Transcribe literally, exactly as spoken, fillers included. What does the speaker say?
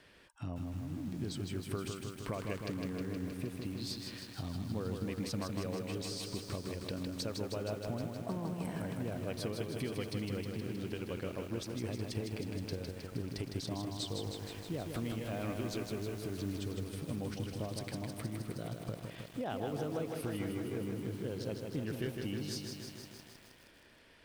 Um, this was your first project in your in the fifties, um, whereas maybe some archaeologists would probably have done several by that point. Oh yeah, right? Yeah. Like so, it feels like to me like it was a bit of like a, a risk that you had to take and, and to really take this on. So yeah, for me, I don't know if there's, if there's any sort of emotional thoughts that come up for you for that, but yeah, what was that like for you um, as, as in your fifties?